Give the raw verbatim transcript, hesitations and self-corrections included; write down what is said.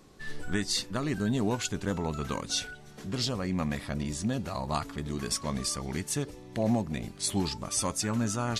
već da li je do nje uopšte trebalo da dođe. Država ima mehanizme da ovakve ljude skloni sa ulice, pomogne im služba socijalne zaštite,